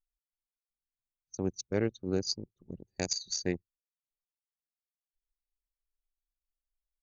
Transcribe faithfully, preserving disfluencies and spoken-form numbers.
So it's better to listen to what it has to say.